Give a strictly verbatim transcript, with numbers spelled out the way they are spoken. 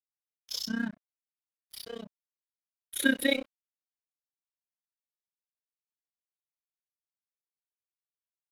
吃吃吃惊。